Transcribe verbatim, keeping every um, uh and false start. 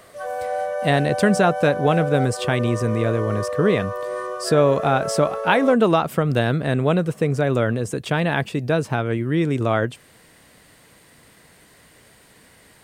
And it turns out that one of them is Chinese and the other one is Korean. So uh, so I learned a lot from them, and one of the things I learned is that China actually does have a really large